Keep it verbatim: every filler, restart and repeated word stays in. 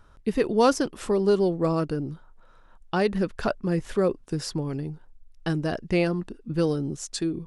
If it wasn't for little Rawdon, I'd have cut my throat this morning, and that damned villain's too.